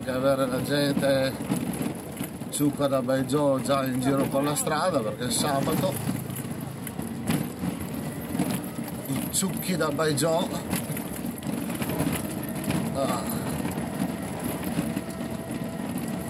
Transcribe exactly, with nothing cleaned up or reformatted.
Che avere la gente zucca da Baigiò già in giro per la strada, perché è sabato i zucchi da Baigiò ah.